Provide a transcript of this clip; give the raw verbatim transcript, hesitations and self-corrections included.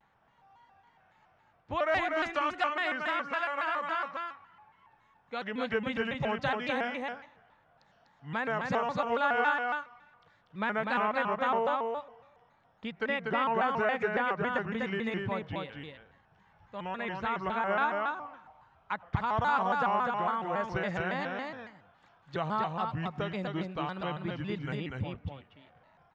पूरे हिंदुस्तान का मैं हिसाब लगा रहा था कि मुझे बिजली पहुंचानी है। मैंने अफसरों को बुलाया, मैंने कहा कि बताओ कितने गांव हैं जहां अभी तक बिजली नहीं पहुंची है। तो उन्होंने हिसाब लगाया अठारह हजार गांव ऐसे हैं जहां अभी तक हिंदुस्तान में बिजली नहीं पहुंची।